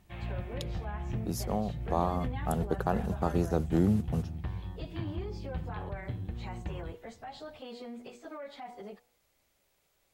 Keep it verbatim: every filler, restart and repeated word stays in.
Bisson war an bekannten Pariser Bühnen und